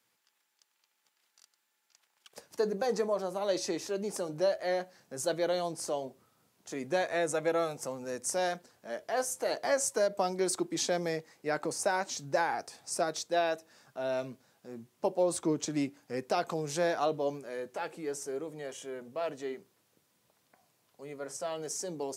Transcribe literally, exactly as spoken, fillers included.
Wtedy będzie można znaleźć średnicę D E zawierającą, czyli D E zawierającą C. S T, S T po angielsku piszemy jako such that, such that. Um, po polsku, czyli taką, że, albo taki jest również bardziej uniwersalny symbol